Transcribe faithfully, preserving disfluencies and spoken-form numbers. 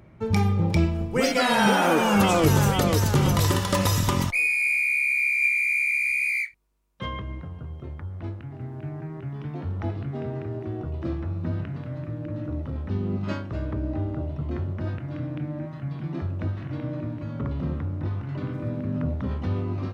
Wig Out!